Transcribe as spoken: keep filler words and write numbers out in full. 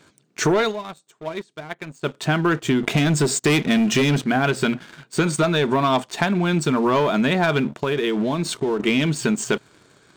Troy lost twice back in September to Kansas State and James Madison. Since then, they've run off ten wins in a row, and they haven't played a one-score game since September.